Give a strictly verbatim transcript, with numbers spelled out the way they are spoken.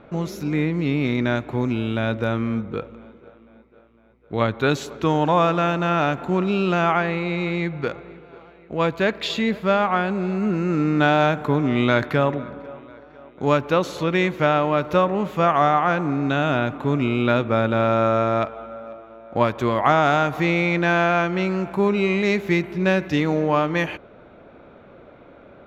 المسلمين كل ذنب وتستر لنا كل عيب وتكشف عنا كل كرب وتصرف وترفع عنا كل بلاء وتعافينا من كل فتنة ومحنة